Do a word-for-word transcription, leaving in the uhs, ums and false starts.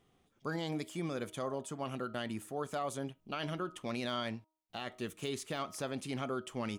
bringing the cumulative total to one hundred ninety-four thousand nine hundred twenty-nine. Active case count one thousand seven hundred twenty.